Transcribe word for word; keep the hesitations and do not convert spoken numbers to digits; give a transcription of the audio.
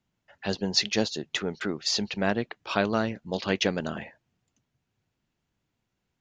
has been suggested to improve symptomatic pili multigemini.